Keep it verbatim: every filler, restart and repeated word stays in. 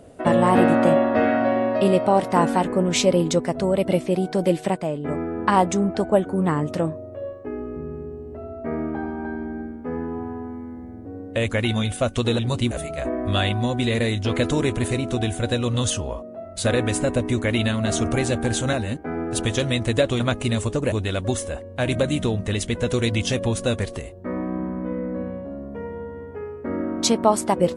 parlare di te e le porta a far conoscere il giocatore preferito del fratello, ha aggiunto qualcun altro. È carino il fatto della motivafica, ma Immobile era il giocatore preferito del fratello non suo. Sarebbe stata più carina una sorpresa personale? Specialmente dato la macchina fotografo della busta, ha ribadito un telespettatore di C'è posta per te. C'è posta per